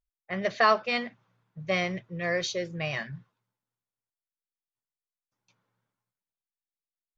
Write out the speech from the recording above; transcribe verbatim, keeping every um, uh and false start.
and the falcon then nourishes man.